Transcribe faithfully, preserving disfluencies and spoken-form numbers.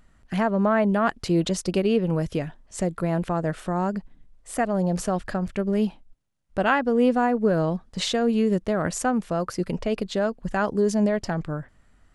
"I have a mind not to, just to get even with you," said Grandfather Frog, settling himself comfortably. "But I believe I will, to show you that there are some folks who can take a joke without losing their temper."